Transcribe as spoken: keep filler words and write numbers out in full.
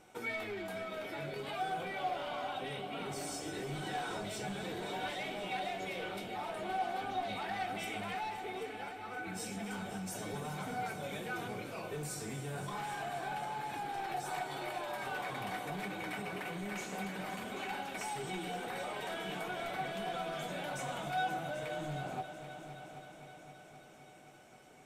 En Sevilla.